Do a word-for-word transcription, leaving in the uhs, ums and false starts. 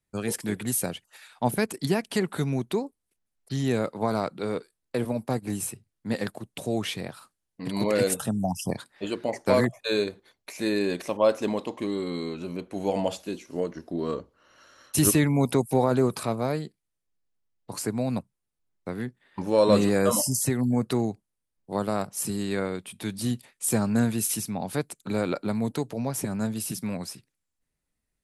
le risque de glissage. En fait, il y a quelques motos qui, euh, voilà, euh, elles vont pas glisser, mais elles coûtent trop cher. Elles coûtent Ouais. extrêmement cher. Et je pense T'as pas que, vu? c'est- que, c'est- que ça va être les motos que je vais pouvoir m'acheter, tu vois. Du coup, euh, Si je, c'est une moto pour aller au travail, forcément non. T'as vu? voilà, Mais euh, justement. si c'est une moto, voilà, c'est, euh, tu te dis, c'est un investissement. En fait, la, la, la moto pour moi, c'est un investissement aussi.